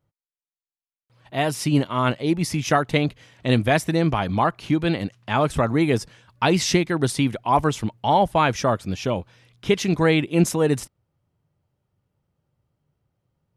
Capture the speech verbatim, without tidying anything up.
As seen on A B C Shark Tank and invested in by Mark Cuban and Alex Rodriguez, Ice Shaker received offers from all five sharks in the show. Kitchen-grade insulated